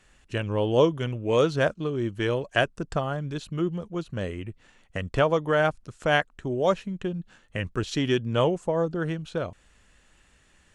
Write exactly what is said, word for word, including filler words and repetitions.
General Logan was at Louisville at the time this movement was made, and telegraphed the fact to Washington and proceeded no farther himself.